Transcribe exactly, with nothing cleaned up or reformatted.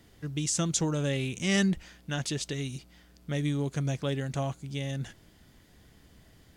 there'd be some sort of a end, not just a maybe we'll come back later and talk again.